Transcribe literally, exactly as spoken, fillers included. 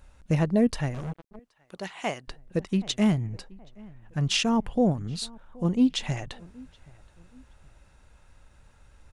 They had no tail, but a head at each end, and sharp horns on each head.